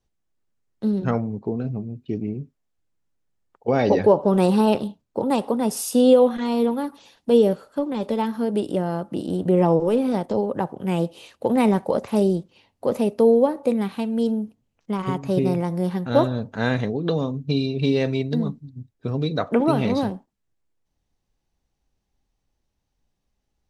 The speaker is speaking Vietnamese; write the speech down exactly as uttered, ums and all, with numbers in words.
Ừ. Không, cuốn đó không, chưa biết. Của ai Của, vậy? của cuốn này hay, cuốn này cuốn này siêu hay luôn á. Bây giờ khúc này tôi đang hơi bị ờ, bị bị rối hay là tôi đọc cuốn này. Cuốn này là của thầy của thầy tu á, tên là Haemin, hi, là thầy hi, này là người Hàn à, Quốc. à Hàn Quốc đúng không? Hi Hi Emin đúng Ừ, không? Tôi không biết đọc đúng tiếng rồi, Hàn đúng sao. rồi.